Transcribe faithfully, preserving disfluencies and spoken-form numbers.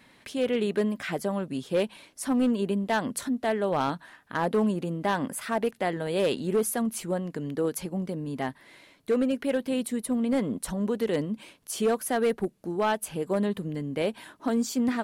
피해를 입은 가정을 위해 성인 일 인당 천 달러와 아동 일 인당 사백 달러의 일회성 지원금도 제공됩니다. 도미닉 페로테이 주 총리는 정부들은 지역사회 복구와 재건을 돕는데 헌신하고